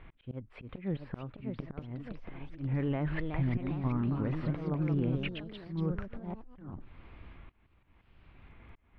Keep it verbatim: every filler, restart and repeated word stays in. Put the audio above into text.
She had seated herself in the bed, in her left hand arm resting along the edge of smooth platform.